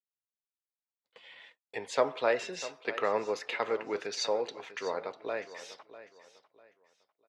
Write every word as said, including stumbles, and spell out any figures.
In some places, the ground was covered with the salt of dried-up lakes.